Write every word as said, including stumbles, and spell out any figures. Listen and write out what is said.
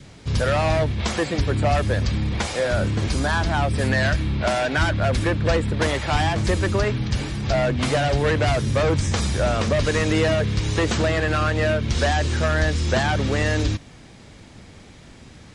They're all fishing for tarpon. Uh, there's a mat house in there. Uh, not a good place to bring a kayak typically. Uh, you gotta worry about boats uh, bumping into you, fish landing on you, bad currents, bad wind.